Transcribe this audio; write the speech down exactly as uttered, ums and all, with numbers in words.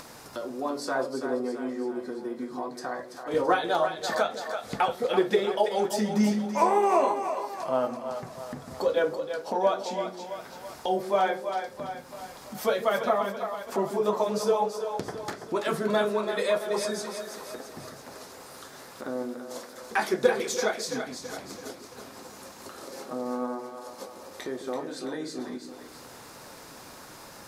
One size bigger than your usual because they do contact. Oh, yo, right now, check out outfit of the day, O O T D. Oh! Um, got them, got them, Karachi, oh five, thirty-five pound from Foot Console. What every man wanted the Air Forces. Um, Academics tracksuit. Uh, okay, so I'm just lazy.